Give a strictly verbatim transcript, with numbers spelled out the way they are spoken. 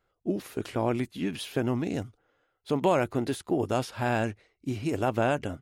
oförklarligt ljusfenomen som bara kunde skådas här i hela världen.